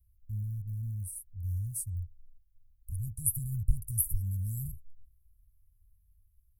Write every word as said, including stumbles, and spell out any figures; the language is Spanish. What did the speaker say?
No hablamos de eso. ¿Pero que este era un podcast familiar?